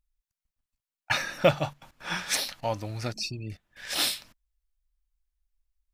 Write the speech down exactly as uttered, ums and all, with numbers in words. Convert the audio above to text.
어, 농사 취미.